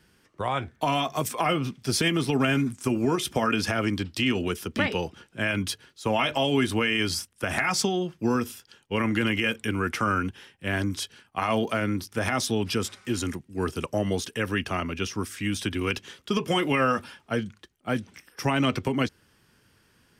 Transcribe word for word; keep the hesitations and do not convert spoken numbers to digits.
Ron? Uh, I was the same as Loren. The worst part is having to deal with the people. Right. And so I always weigh, is the hassle worth what I'm going to get in return? And I'll and the hassle just isn't worth it almost every time. I just refuse to do it, to the point where I I try not to put my